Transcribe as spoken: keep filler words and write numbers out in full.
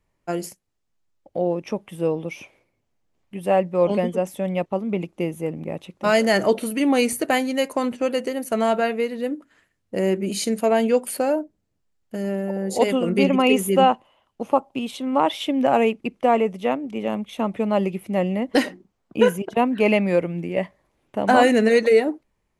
Paris. O çok güzel olur. Güzel bir Onu organizasyon yapalım, birlikte izleyelim gerçekten. aynen otuz bir Mayıs'ta ben yine kontrol ederim, sana haber veririm. Ee, bir işin falan yoksa ee, şey yapalım, otuz bir birlikte izleyelim. Mayıs'ta ufak bir işim var. Şimdi arayıp iptal edeceğim. Diyeceğim ki Şampiyonlar Ligi finalini izleyeceğim. Gelemiyorum diye. Tamam. Aynen öyle ya.